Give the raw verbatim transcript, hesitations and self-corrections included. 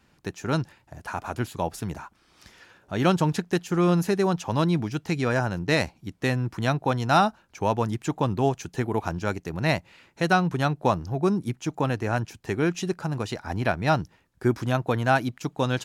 대출은 다 받을 수가 없습니다. 이런 정책 대출은 세대원 전원이 무주택이어야 하는데 이땐 분양권이나 조합원 입주권도 주택으로 간주하기 때문에 해당 분양권 혹은 입주권에 대한 주택을 취득하는 것이 아니라면 그 분양권이나 입주권을